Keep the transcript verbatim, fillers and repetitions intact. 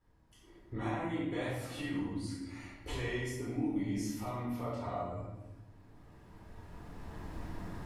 Mary Beth Hughes plays the movie's femme fatale.